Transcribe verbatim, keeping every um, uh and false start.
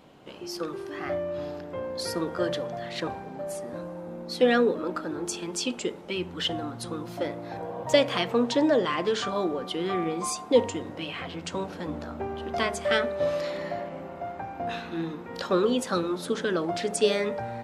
送饭，送各种的生活物资。虽然我们可能前期准备不是那么充分，在台风真的来的时候，我觉得人心的准备还是充分的，就大家嗯，同一层宿舍楼之间